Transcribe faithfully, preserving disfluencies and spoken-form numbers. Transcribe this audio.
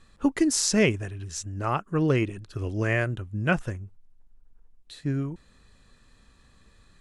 Who can say that it is not related to the land of nothing, to